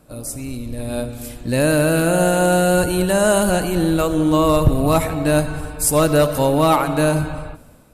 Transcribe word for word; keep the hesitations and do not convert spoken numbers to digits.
أصيلا لا إله إلا الله وحده صدق وعده